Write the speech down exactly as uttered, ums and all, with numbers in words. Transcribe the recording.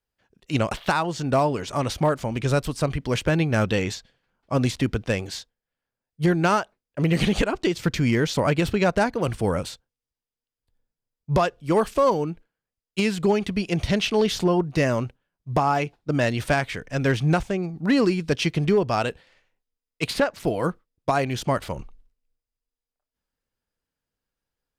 you know, a thousand dollars on a smartphone, because that's what some people are spending nowadays on these stupid things. You're not, I mean, you're going to get updates for two years, so I guess we got that going for us. But your phone is going to be intentionally slowed down by the manufacturer, and there's nothing really that you can do about it except for buy a new smartphone.